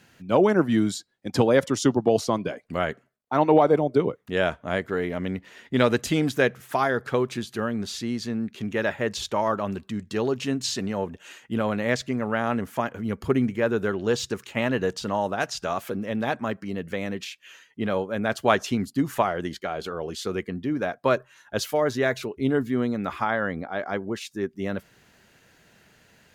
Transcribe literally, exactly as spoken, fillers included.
no interviews until after Super Bowl Sunday. Right. I don't know why they don't do it. Yeah, I agree. I mean, you know, the teams that fire coaches during the season can get a head start on the due diligence and, you know, you know, and asking around and find, you know, putting together their list of candidates and all that stuff. And, and that might be an advantage, you know, and that's why teams do fire these guys early so they can do that. But as far as the actual interviewing and the hiring, I, I wish that the N F L